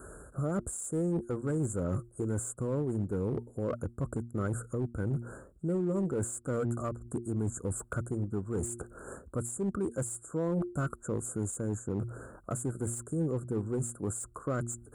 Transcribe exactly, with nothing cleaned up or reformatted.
Perhaps seeing a razor in a store window or a pocket knife open no longer stirred up the image of cutting the wrist, but simply a strong tactile sensation, as if the skin of the wrist was scratched